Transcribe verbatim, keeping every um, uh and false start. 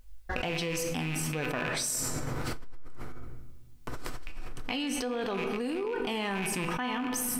edges and slivers. I used a little glue and some clamps